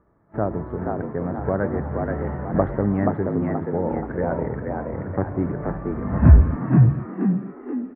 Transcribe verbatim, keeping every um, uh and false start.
Insomma, perché è una squadra che, squadra che basta un niente, basta un niente può creare, creare fastidio, fastidio.